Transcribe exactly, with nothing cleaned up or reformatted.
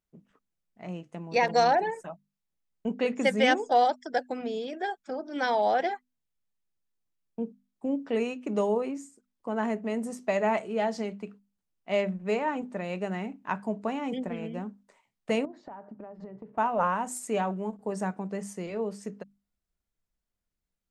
Eita, E mudou agora, muito só. Um você vê a cliquezinho, foto da comida, tudo na hora. um, um clique, dois, quando a gente menos espera e a gente é, vê a entrega, né? Acompanha a Uhum. entrega. Tem um chat para a gente falar se alguma coisa aconteceu, se